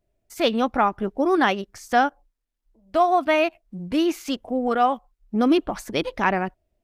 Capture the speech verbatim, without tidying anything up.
segno proprio con una X dove di sicuro non mi posso dedicare alla